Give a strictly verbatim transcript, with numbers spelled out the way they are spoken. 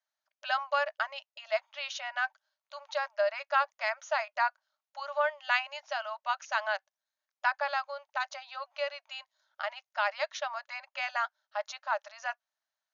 Plumber आनी इलेक्ट्रिशियनाक तुमच्या दरेका कॅम्पसाइटाक पुरवण लायनी चलोवपाक सांगात, ताका लागून तांचें योग्य रितीन आनी कार्यक्षमतेन केलां हाची खात्री जाता.